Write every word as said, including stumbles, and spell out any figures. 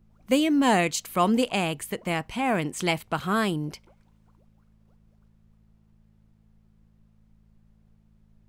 They emerged from the eggs that their parents left behind.